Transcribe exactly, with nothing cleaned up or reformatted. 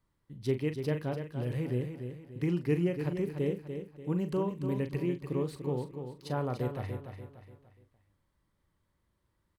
ᱡᱮᱜᱮᱫ ᱡᱟᱠᱟᱛ ᱞᱟᱹᱲᱦᱟᱹᱭ ᱨᱮ ᱫᱤᱞᱜᱟᱹᱨᱤᱭᱟᱹ ᱠᱷᱟᱹᱛᱤᱨ ᱛᱮ ᱩᱱᱤ ᱫᱚ ᱢᱤᱞᱤᱴᱟᱨᱤ ᱠᱨᱚᱥ ᱠᱚ ᱪᱟᱞ ᱟᱫᱮ ᱛᱟᱦᱮᱸ᱾